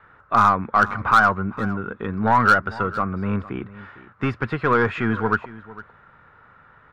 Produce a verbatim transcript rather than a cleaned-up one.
um, are compiled in in, the, in longer episodes on the main feed. These particular issues were.